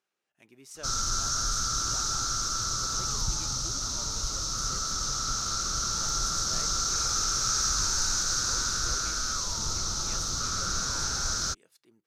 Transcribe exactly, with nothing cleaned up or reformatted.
Ein gewisser